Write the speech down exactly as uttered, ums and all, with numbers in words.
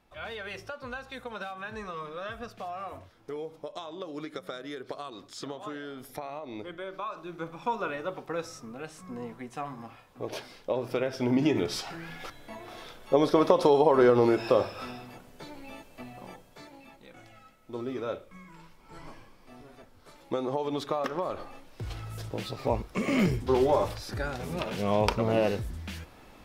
Ja, jag visste att de där skulle komma till användning någon gång. Det var därför jag sparade dem. Jo, och alla olika färger på allt. Så ja, man får ju fan... Vi behöver bara, du behöver hålla reda på plussen. Resten är skitsamma. Ja, för resten är minus. Ja, men ska vi ta två var och göra någon nytta? De ligger där. Men har vi några skarvar? Vad så fan? Blåa. Skarvar? Ja, sån här.